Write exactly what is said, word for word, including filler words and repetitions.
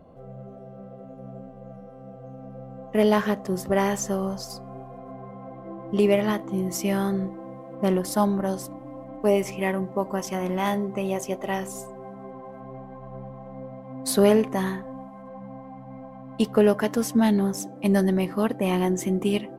Relaja tus brazos, libera la tensión de los hombros. Puedes girar un poco hacia adelante y hacia atrás. Suelta y coloca tus manos en donde mejor te hagan sentir.